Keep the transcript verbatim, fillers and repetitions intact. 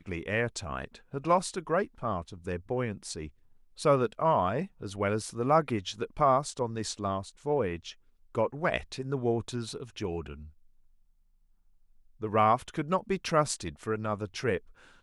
perfectly airtight, had lost a great part of their buoyancy, so that I, as well as the luggage that passed on this last voyage, got wet in the waters of Jordan. The raft could not be trusted for another trip,